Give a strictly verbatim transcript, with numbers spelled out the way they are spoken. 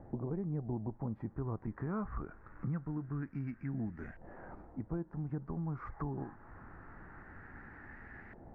Говоря, не было бы Понтия Пилата и Каиафы, не было бы и Иуды. И поэтому я думаю, что